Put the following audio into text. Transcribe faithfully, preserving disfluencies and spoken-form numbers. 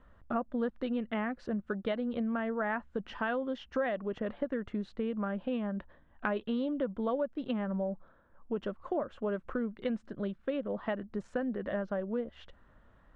Uplifting an axe and forgetting in my wrath the childish dread which had hitherto stayed my hand, I aimed a blow at the animal, which of course would have proved instantly fatal had it descended as I wished.